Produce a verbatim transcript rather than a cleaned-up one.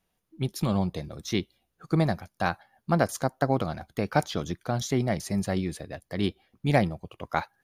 みっつの論点のうち含めなかったまだ使ったことがなくて価値を実感していない潜在ユーザーであったり、未来のこととか